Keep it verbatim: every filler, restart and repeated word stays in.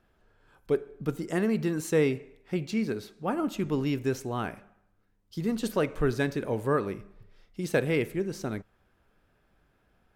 But but the enemy didn't say, hey, Jesus, why don't you believe this lie? He didn't just like present it overtly. He said, hey, if you're the Son of God,